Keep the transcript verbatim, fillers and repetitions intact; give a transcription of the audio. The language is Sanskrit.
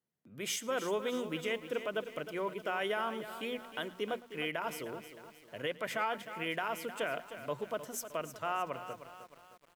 विश्वरोविंग् विजेतृपदप्रतियोगितायां हीट् अन्तिमक्रीडासु रेपशाज् क्रीडासु च बहुपथस्पर्धा वर्तते।